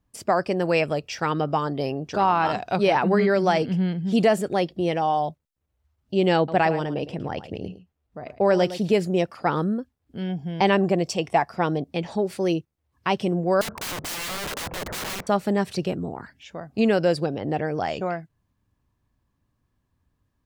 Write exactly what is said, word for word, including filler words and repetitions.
spark in the way of like trauma bonding drama. God, okay. Yeah, where you're like, mm-hmm. he doesn't like me at all, you know, but, oh, but I, I want to make him like me. me. Right. Or, or like, like he gives me a crumb mm-hmm. and I'm going to take that crumb and, and hopefully I can work myself enough to get more. Sure. You know, those women that are like, sure.